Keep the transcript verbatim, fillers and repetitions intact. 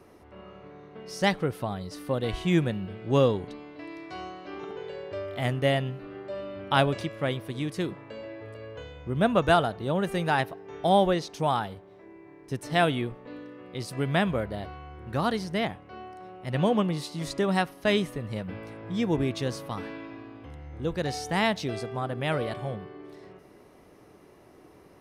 sacrifice for the human world. And then I will keep praying for you too. Remember, Bella, the only thing that I've always tried to tell you is remember that God is there. And the moment you still have faith in Him, you will be just fine. Look at the statues of Mother Mary at home.